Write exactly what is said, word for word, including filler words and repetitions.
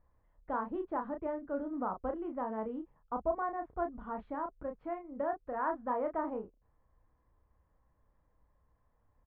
काही चाहत्यांकडून वापरली जाणारी अपमानास्पद भाषा प्रचंड त्रासदायक आहे.